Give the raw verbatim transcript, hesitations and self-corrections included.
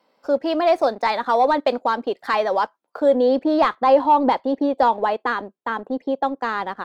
คือพี่ไม่ได้สนใจนะคะว่ามันเป็นความผิดใครแต่ว่าคืนนี้พี่อยากได้ห้องแบบที่พี่จองไว้ตามตามที่พี่ต้องการอะค่ะ